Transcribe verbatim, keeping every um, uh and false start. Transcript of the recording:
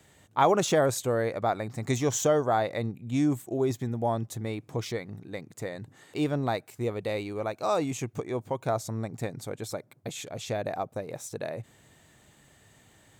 I want to share a story about LinkedIn because you're so right. And you've always been the one to me pushing LinkedIn. Even like the other day, you were like, oh, you should put your podcast on LinkedIn. So I just like, I, sh- I shared it up there yesterday.